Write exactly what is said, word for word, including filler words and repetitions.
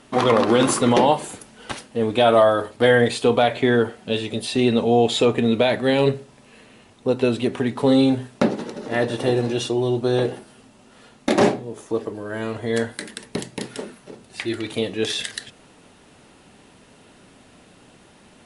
We're going to rinse them off. And we got our bearings still back here, as you can see, in the oil soaking in the background. Let those get pretty clean. Agitate them just a little bit. We'll flip them around here. See if we can't just